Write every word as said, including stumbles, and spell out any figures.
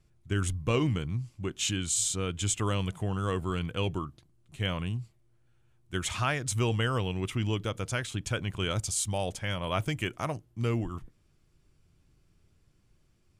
There's Bowman, which is uh, just around the corner over in Elbert County. There's Hyattsville, Maryland, which we looked up. That's actually technically that's a small town. I think it. I don't know where.